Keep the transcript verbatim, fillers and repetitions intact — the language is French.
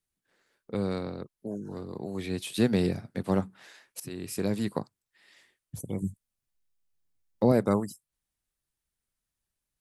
euh, où, euh, où j'ai étudié, mais, euh, mais voilà, c'est, c'est la vie, quoi. C'est la vie. Ouais, bah oui.